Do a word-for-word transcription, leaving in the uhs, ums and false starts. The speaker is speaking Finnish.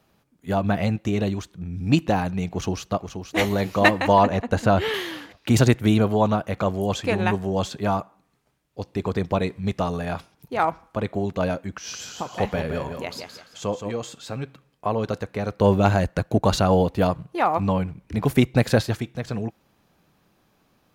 ja mä en tiedä just mitään niin kuin susta, susta ollenkaan, vaan että sä kisasit viime vuonna, eka vuosi, junnuvuosi, ja otti kotiin pari mitalleja, joo. pari kultaa ja yksi hopea. Joo. Yes, yes, yes. So, so, jos sä nyt aloitat ja kertoo vähän, että kuka sä oot ja joo. noin niin kuin fitnessessä ja fitnessen ulkopuolella.